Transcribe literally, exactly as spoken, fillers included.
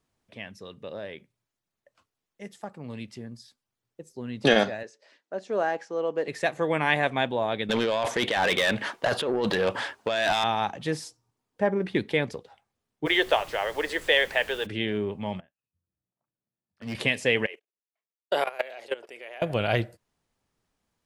canceled, but like it's fucking Looney Tunes. It's Looney Tunes, yeah. guys. Let's relax a little bit, except for when I have my blog, and then we will all freak out again. That's what we'll do. But uh, just Pepe Le Pew canceled. What are your thoughts, Robert? What is your favorite Pepe Le Pew moment? And you can't say rape. Uh, I don't think I have, but I